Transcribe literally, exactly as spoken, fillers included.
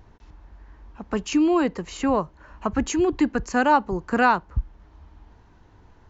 а почему это все а почему ты поцарапал краб